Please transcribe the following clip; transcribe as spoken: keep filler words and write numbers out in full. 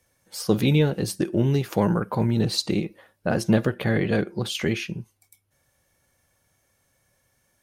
Slovenia is the only former communist state that has never carried out lustration.